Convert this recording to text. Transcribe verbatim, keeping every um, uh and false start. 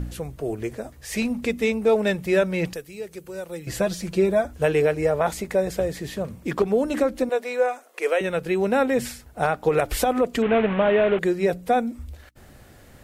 son públicas, sin que tenga una entidad administrativa que pueda revisar siquiera la legalidad básica de esa decisión. Y como única alternativa, que vayan a tribunales, a colapsar los tribunales más allá de lo que hoy día están,